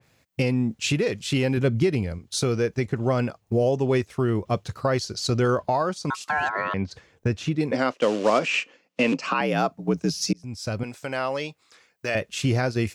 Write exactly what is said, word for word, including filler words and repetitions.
And she did. She ended up getting him so that they could run all the way through up to Crisis. So there are some storylines that she didn't have to rush and tie up with the season seven finale, that she has a